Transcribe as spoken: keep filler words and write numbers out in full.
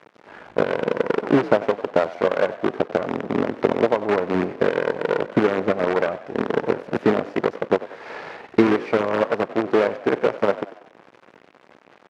Úszás oktatásra elküldhetem, nem tudom, lovagolni, külön zeneórát finanszírozhatok. És az a kulturális tőke